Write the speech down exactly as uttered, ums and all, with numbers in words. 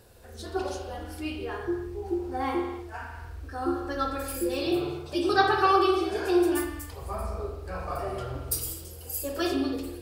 Se eu tô gostando do filho, né? Então, vou pegar o perfil dele. Tem que mudar pra calma game de trinta, né? Depois muda.